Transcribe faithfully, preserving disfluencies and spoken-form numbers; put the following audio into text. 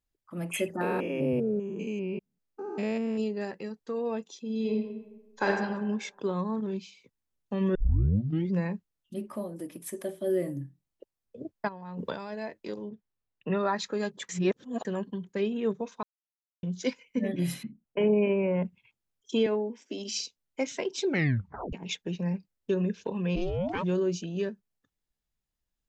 Como é que você tá? Oi, é, amiga, eu tô aqui fazendo alguns planos com meus, né? Me conta, o que que você tá fazendo? Então, agora eu, eu acho que eu já te disse, se eu não contei, eu vou falar, gente. Hum. É, que eu fiz recentemente, aspas, né? Eu me formei em biologia